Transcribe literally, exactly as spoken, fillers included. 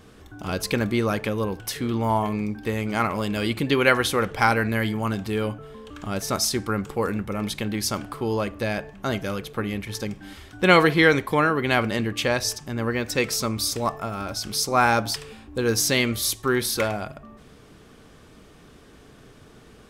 Uh, it's gonna be like a little too long thing. I don't really know. You can do whatever sort of pattern there you want to do. Uh, it's not super important, but I'm just gonna do something cool like that. I think that looks pretty interesting. Then over here in the corner, we're gonna have an ender chest, and then we're gonna take some sl uh, some slabs that are the same spruce. Uh,